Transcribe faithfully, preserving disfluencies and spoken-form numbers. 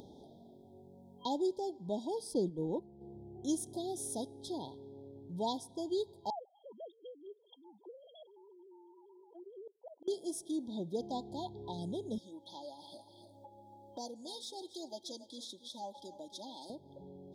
अभी तक बहुत से लोग इसका सच्चा, वास्तविक और इसकी भव्यता का आनंद नहीं उठाया है। परमेश्वर के वचन की शिक्षाओं के बजाय